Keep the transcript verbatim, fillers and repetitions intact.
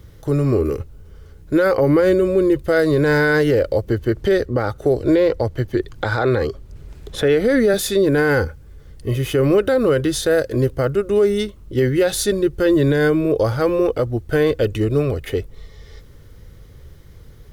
kuno mu no. Na ɔman no mu nipa nyinaa yɛ ɔpepepe baako ne ɔpepe ahanan. Sɛ yɛhwɛ wiase nyinaa, nhwehwɛmu da no adi sɛ nipa dodoɔ yi yɛ wiase nipa nyinaa mu ɔha mu abupan aduonu nwɔtwe.